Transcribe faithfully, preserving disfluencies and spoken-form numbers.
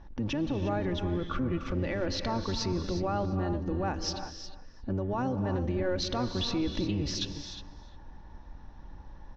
The gentle riders were recruited from the aristocracy of the wild men of the West, and the wild men of the aristocracy of the East.